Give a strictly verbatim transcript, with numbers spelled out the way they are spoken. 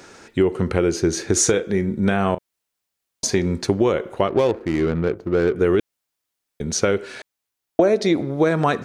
your competitors has certainly now seen to work quite well for you, and that there is. And so, where do you, where might